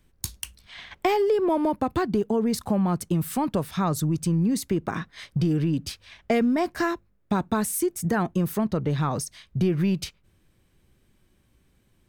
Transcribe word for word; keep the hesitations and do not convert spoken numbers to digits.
Early momo, Papa dey always come out in front of house with him newspaper, dey read. Emeka Papa sit down in front of the house, dey read